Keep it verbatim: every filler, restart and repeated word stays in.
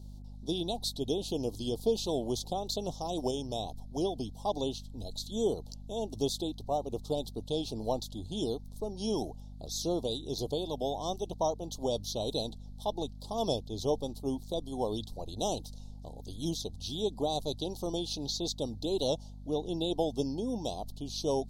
The next edition of the official Wisconsin Highway Map will be published next year, and the State Department of Transportation wants to hear from you. A survey is available on the department's website, and public comment is open through February twenty-ninth. Oh, the use of geographic information system data will enable the new map to show